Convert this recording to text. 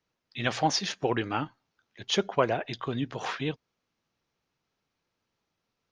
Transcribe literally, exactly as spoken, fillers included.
Inoffensif pour l'humain, le tchoukwala est connu pour fuir.